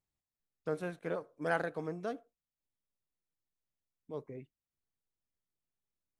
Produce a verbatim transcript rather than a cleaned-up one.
Entonces creo, ¿me la recomendáis? Ok.